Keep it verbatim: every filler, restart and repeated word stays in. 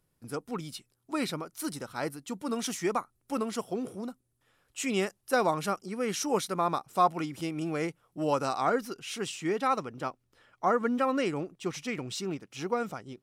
则不理解为什么自己的孩子就不能是学霸，不能是鸿鹄呢？去年在网上，一位硕士的妈妈发布了一篇名为《我的儿子是学渣》的文章，而文章的内容就是这种心理的直观反应。